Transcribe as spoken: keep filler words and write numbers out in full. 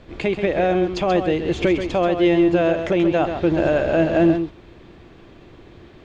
Keep it um, tidy, the streets tidy and uh, cleaned up, and, uh, and